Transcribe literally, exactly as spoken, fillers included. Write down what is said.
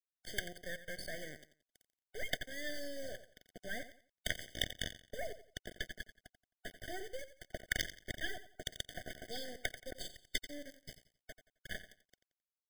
to the first second. Well, what?